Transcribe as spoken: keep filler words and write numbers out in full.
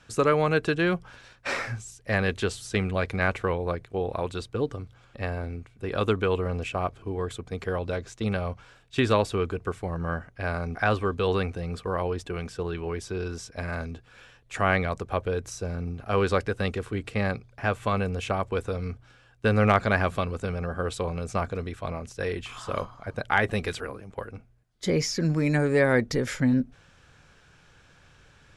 that I wanted to do. And it just seemed like natural, like, well, I'll just build them. And the other builder in the shop who works with me, Carol D'Agostino, she's also a good performer. And as we're building things, we're always doing silly voices and trying out the puppets. And I always like to think if we can't have fun in the shop with them, then they're not going to have fun with them in rehearsal, and it's not going to be fun on stage. So I, th- I think it's really important. Jason, we know there are different